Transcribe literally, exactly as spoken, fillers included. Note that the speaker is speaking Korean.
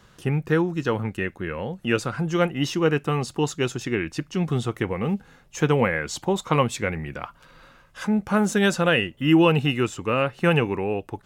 김태우 기자와 함께했고요. 이어서 한 주간 이슈가 됐던 스포츠계 소식을 집중 분석해보는 최동호의 스포츠 칼럼 시간입니다. 한판승의 사나이 이원희 교수가 현역으로 복